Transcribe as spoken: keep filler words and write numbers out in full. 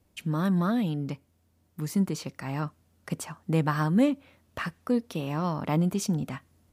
my mind. 무슨 뜻일까요? 그쵸? 내 마음을 바꿀게요 라는 뜻입니다.